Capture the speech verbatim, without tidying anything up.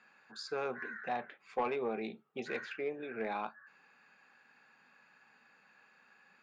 Observed that folivory is extremely rare.